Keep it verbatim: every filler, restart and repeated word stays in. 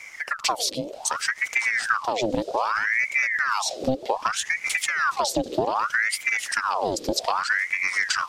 Kowski, Kowski,